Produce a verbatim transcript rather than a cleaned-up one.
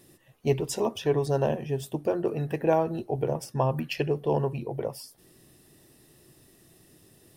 Je docela přirozené, že vstupem do integrální obraz má být šedotónový obraz.